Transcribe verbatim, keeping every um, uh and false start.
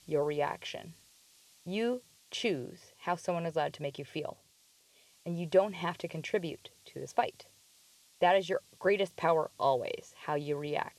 your reaction. You choose how someone is allowed to make you feel. And you don't have to contribute to this fight. That is your greatest power always, how you react.